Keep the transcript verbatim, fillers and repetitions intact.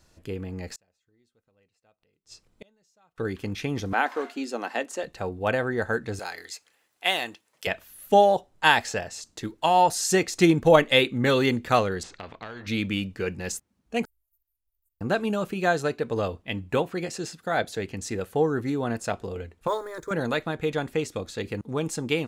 gaming accessories with the latest updates. In this software, you can change the macro keys on the headset to whatever your heart desires and get full access to all sixteen point eight million colors of R G B goodness. Thanks. And let me know if you guys liked it below. And don't forget to subscribe so you can see the full review when it's uploaded. Follow me on Twitter and like my page on Facebook so you can win some games.